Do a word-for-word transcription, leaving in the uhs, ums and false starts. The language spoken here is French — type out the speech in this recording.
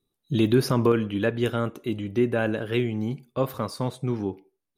Les deux symboles du labyrinthe et du dédale réunis offrent un sens nouveau.